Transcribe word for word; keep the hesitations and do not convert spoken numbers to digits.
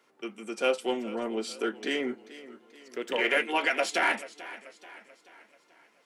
The, the, the test one run was thirteen. Let's go to you didn't look at the stats!